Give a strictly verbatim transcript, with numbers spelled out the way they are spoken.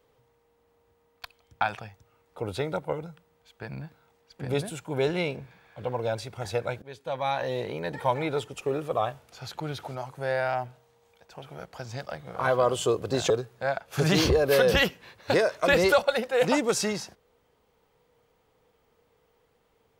Aldrig. Kunne du tænke dig at prøve det? Spændende. Spændende. Hvis du skulle vælge en, og der må du gerne sige prins Henrik, hvis der var øh, en af de kongelige, der skulle trylle for dig, så skulle det sgu nok være... Jeg tror, det skulle være prins Henrik. Ej, hvor er du sød, for det er sødt. Ja, fordi, fordi, at, øh, fordi her, det, det står lige der. Lige præcis.